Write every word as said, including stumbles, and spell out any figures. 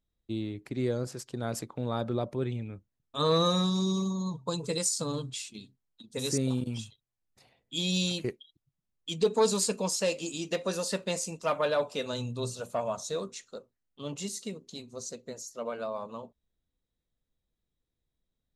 crianças que nascem com lábio leporino. Ah, pô, interessante. Sim, Interessante. E, porque e depois você consegue. E depois você pensa em trabalhar o quê? Na indústria farmacêutica? Não disse que, que você pensa em trabalhar lá, não?